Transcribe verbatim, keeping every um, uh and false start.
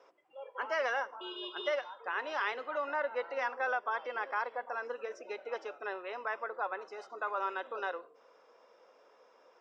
అంతే కదా, అంతే. కానీ ఆయన కూడా ఉన్నారు గట్టిగా వెనకాల పార్టీ నా కార్యకర్తలు అందరూ కలిసి గట్టిగా చెప్తున్నారు, నువ్వేం భయపడకు అవన్నీ చేసుకుంటా పోదాం అన్నట్టు ఉన్నారు.